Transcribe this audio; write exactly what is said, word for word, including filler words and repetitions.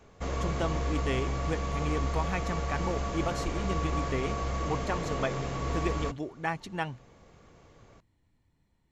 Trung tâm y tế huyện Thanh Liêm có hai trăm cán bộ, y bác sĩ, nhân viên y tế, một trăm giường bệnh thực hiện nhiệm vụ đa chức năng.